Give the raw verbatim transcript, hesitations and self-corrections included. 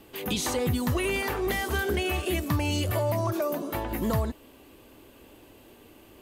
He said you will never leave me, oh no, no.